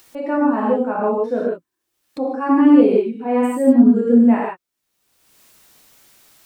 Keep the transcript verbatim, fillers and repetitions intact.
गावहा लोंखाबावथ्रो। अखानायै बिफायासो मोनबोदों दा।